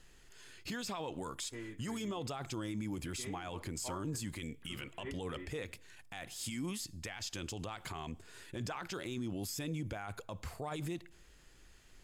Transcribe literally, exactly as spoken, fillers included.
Here's how it works. You email Doctor Amy with your smile concerns. You can even upload a pic at hughes dash dental dot com, and Doctor Amy will send you back a private